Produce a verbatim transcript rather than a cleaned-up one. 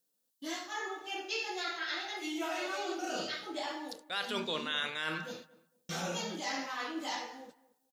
Ya kan mungkin ini kenyataannya kan iya emang bener. Aku ndak anu. Kadung konangan. Mungkin ndak lain ndak aku.